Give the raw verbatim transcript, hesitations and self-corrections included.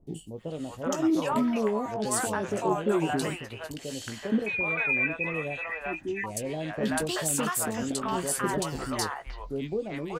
votar a favor. Explícanos en contra de la única novedad que adelanta dos años para el mundo educativo, que en buena medida